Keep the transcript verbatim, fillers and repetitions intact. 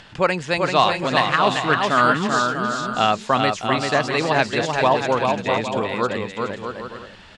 Putting things Putting off. Things when the House off. returns uh, from its uh, recess, they will have just twelve working days to avert it.